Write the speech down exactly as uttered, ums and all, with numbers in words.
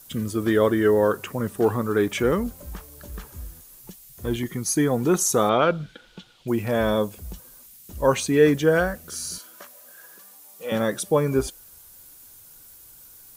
of the AudioArt twenty-four hundred H O. As you can see on this side, we have R C A jacks, and I explained this